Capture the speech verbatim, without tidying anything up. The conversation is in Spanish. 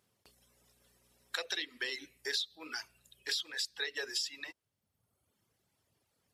Catherine Bale es una, es una estrella de cine